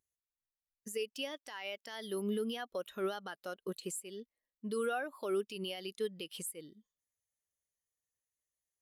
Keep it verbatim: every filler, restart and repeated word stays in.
যেতিয়া তাই এটা লুংলুঙীয়া পথৰুৱা বাটত উঠিছিল, দূৰৰ সৰু তিনিআলিটোত দেখিছিল